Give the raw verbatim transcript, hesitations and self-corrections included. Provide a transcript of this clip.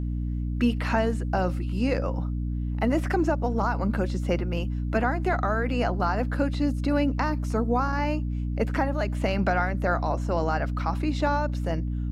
because of you. And this comes up a lot when coaches say to me, but aren't there already a lot of coaches doing X or Y? It's kind of like saying, but aren't there also a lot of coffee shops? And